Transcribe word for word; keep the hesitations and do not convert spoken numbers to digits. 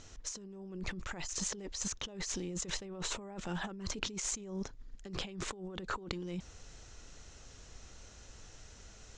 Sir Norman compressed his lips as closely as if they were forever hermetically sealed, and came forward accordingly.